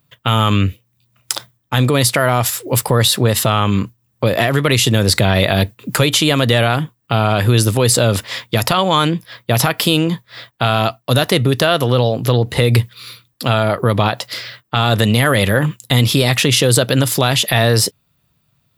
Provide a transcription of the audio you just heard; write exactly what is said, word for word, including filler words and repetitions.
Um, I'm going to start off, of course, with um, everybody should know this guy, uh, Koichi Yamadera, uh, who is the voice of Yatta-wan, Yatta King, uh, Odate Buta, the little little pig uh, robot, uh, the narrator, and he actually shows up in the flesh as